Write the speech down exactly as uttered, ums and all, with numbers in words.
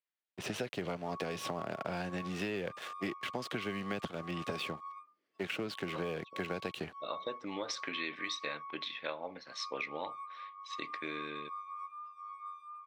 Et c'est ça qui est vraiment intéressant à, à analyser. Et je pense que je vais m'y mettre à la méditation. Quelque chose que je vais, que je vais attaquer. En fait, moi, ce que j'ai vu, c'est un peu différent, mais ça se rejoint. C'est que